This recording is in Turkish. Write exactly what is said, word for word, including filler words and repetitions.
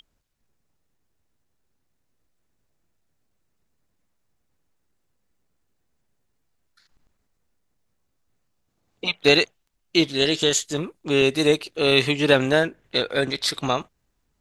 İpleri ipleri kestim. Ee, direkt e, hücremden e, önce çıkmam.